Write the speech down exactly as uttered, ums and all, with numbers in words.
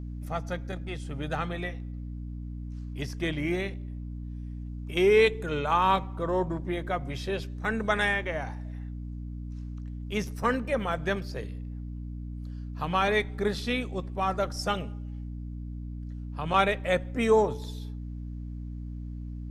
Infrastructure की सुविधा मिले, इसके लिए एक लाख करोड़ रुपए का विशेष फंड बनाया गया है। इस फंड के माध्यम से हमारे कृषि उत्पादक संघ, हमारे एफ पी ओज़